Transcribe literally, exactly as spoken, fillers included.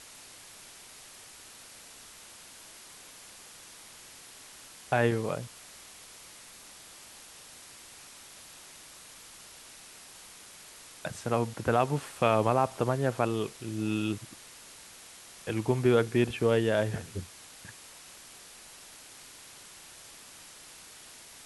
ايوه ايوه. بس لو بتلعبوا في ملعب تمانية فالجون بيبقى كبير شوية، ايوه.